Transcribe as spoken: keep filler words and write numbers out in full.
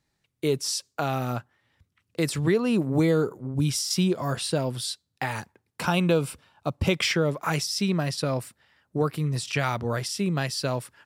It's uh, it's really where we see ourselves at, kind of a picture of I see myself working this job, or I see myself